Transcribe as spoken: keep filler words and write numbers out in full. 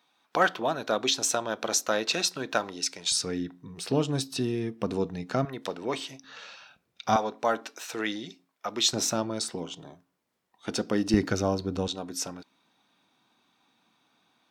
Part один – это обычно самая простая часть, ну и там есть, конечно, свои сложности, подводные камни, подвохи. А вот Part три обычно самая сложная. Хотя, по идее, казалось бы, должна быть самая